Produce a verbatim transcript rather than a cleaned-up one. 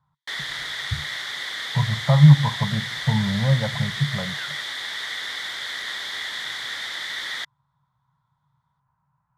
"Pozostawił po sobie wspomnienia jak najcieplejsze."